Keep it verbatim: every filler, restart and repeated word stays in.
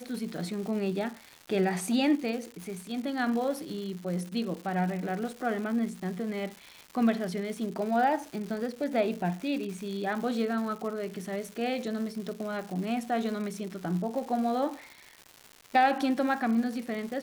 tu situación con ella, que la sientes, se sienten ambos y pues digo, para arreglar los problemas necesitan tener conversaciones incómodas, entonces pues de ahí partir. Y si ambos llegan a un acuerdo de que, ¿sabes qué? Yo no me siento cómoda con esta, yo no me siento tampoco cómodo, cada quien toma caminos diferentes,